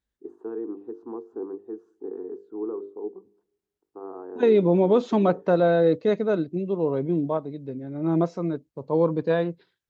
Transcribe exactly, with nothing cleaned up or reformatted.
السالري من حيث مصر من حيث آه، السهولة والصعوبة. فيعني طيب هما بص هما التلا كده كده الاتنين دول قريبين من بعض جدا. يعني انا مثلا التطور بتاعي